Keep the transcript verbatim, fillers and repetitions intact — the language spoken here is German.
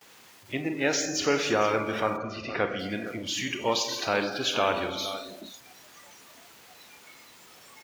In den ersten zwölf Jahren befanden sich die Kabinen im Südostteil des Stadions.